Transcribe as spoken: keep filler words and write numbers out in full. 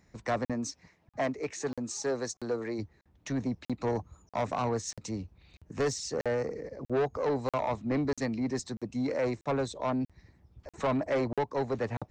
of governance and excellent service delivery to the people of our city. This uh, walkover of members and leaders to the D A follows on from a walkover that happened